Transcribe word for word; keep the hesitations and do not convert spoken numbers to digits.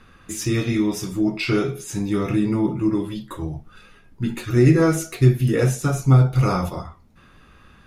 Seriozvoĉe sinjorino Ludoviko, mi kredas, ke vi estas malprava.